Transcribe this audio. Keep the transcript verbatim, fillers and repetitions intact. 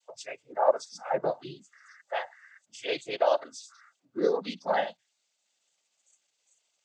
J K. Dobbins, because I believe that J K. Dobbins will be playing